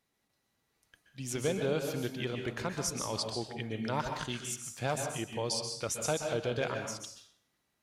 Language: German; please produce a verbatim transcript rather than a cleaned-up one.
Diese Wende findet ihren bekanntesten Ausdruck in dem Nachkriegs-Versepos Das Zeitalter der Angst.